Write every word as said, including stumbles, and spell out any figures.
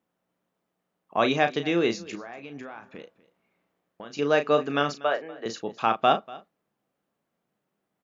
All you have to do is drag and drop it. Once you let go of the mouse button, this will pop up.